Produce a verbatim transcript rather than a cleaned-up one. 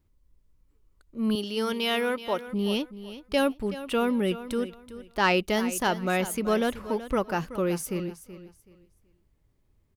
মিলিয়নেয়াৰৰ পত্নীয়ে তেওঁৰ পুত্ৰৰ মৃত্যুত টাইটান ছাবমাৰ্ছিবলত শোক প্ৰকাশ কৰিছিল।